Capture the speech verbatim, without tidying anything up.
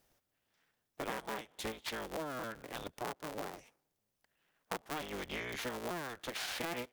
that I might teach your word in the proper way. I pray you would use your word to shed it